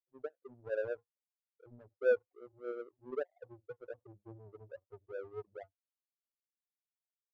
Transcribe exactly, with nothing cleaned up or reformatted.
ببث المباريات الماتشات ويرحب الفترة في الجيم ويرجع ويرجع